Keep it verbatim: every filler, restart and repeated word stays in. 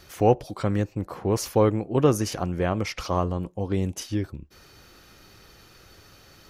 vorprogrammierten Kurs folgen oder sich an Wärmestrahlern orientieren.